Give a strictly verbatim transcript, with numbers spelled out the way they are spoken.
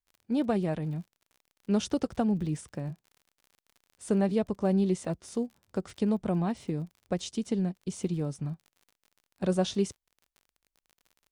Не боярыню, но что-то к тому близкое. Сыновья поклонились отцу, как в кино про мафию, почтительно и серьезно. Разошлись